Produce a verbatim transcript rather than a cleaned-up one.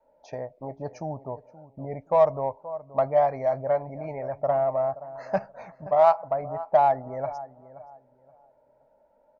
Cioè, mi è piaciuto, mi ricordo magari a grandi linee la trama, ma, ma i dettagli e la